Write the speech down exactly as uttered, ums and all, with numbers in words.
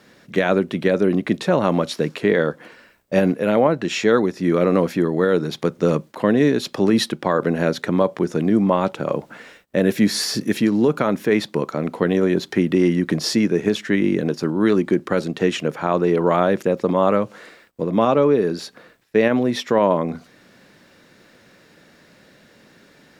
gathered together, and you can tell how much they care. And and I wanted to share with you, I don't know if you're aware of this, but the Cornelius Police Department has come up with a new motto. And if you if you look on Facebook, on Cornelius P D, you can see the history, and it's a really good presentation of how they arrived at the motto. Well, the motto is, family strong,